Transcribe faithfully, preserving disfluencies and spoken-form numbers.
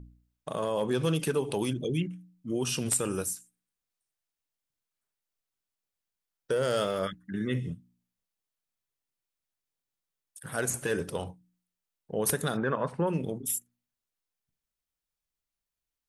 آه، ابيضاني كده وطويل قوي ووشه مثلث. ده نجم. حارس تالت اه. هو ساكن عندنا اصلا وبص.